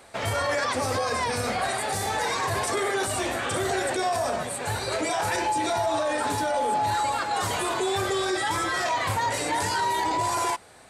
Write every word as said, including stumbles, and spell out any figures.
We got time right now. Two minutes, two minutes gone. We got eight to go, ladies and gentlemen. The more noise you make, the more